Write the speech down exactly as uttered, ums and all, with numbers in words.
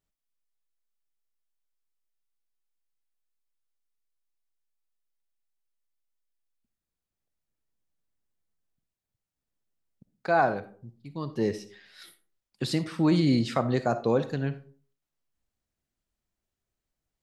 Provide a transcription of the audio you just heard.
Cara, o que acontece? Eu sempre fui de família católica, né?